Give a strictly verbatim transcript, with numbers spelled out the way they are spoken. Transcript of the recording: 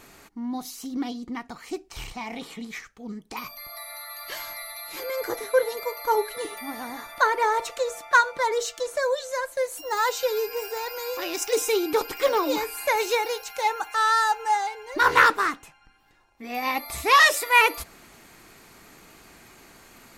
Musíme jít na to chytře, rychlý špunte. Jemenko, Tehurvinko, koukni. Padáčky z pampelišky se už zase snášejí k zemi. A jestli se jí dotknou? Je sežeričkem, amen. Mám nápad. Větře svět.